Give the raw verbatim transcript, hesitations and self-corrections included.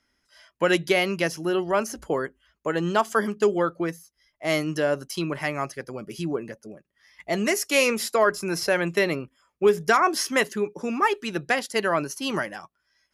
but again, gets little run support, but enough for him to work with, and uh, the team would hang on to get the win, but he wouldn't get the win. And this game starts in the seventh inning with Dom Smith, who who might be the best hitter on this team right now.